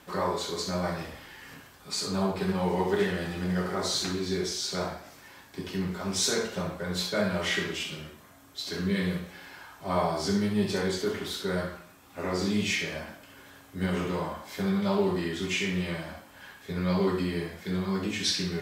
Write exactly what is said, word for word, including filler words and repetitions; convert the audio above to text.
Бралась в основании науки нового времени именно как раз в связи с таким концептом, принципиально ошибочным, стремлением а, заменить аристотельское различие между феноменологией, изучением феноменологии, феноменологическими